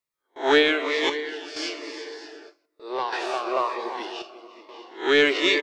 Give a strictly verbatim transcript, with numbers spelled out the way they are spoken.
Where is life be? Where he